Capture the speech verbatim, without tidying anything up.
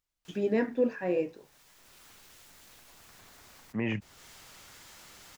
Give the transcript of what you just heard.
مش بينام طول حياته. مش